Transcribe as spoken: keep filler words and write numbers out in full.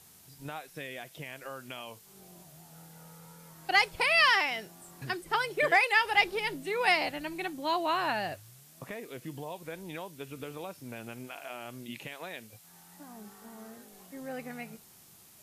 not say I can or no. But I can't! I'm telling you right now that I can't do it, and I'm gonna blow up. Okay, if you blow up, then, you know, there's a, there's a lesson then, and um, you can't land. Oh, God. You're really gonna make